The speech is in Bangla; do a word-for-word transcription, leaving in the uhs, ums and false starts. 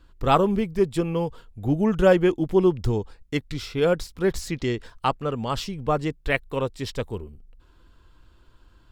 প্রারম্ভিকদের জন্য, গুগুল ড্রাইভে উপলব্ধ একটি শেয়ার্ড স্প্রেডশিটে আপনার মাসিক বাজেট ট্র্যাক করার চেষ্টা করুন।